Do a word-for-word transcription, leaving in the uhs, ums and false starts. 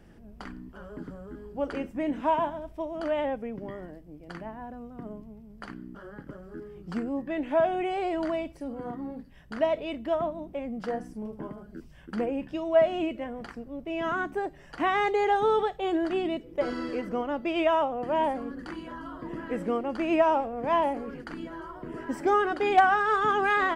Uh-huh. Well, it's been hard for everyone. You're not alone. Uh-uh. You've been hurting way too long. Let it go and just move on. Make your way down to the altar. Hand it over and leave it there. It's gonna be alright. It's gonna be alright. It's gonna be alright.